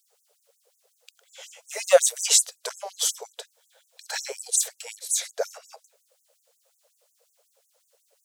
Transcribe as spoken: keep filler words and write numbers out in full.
Judas wist donders goed dat hij iets verkeerds gedaan had.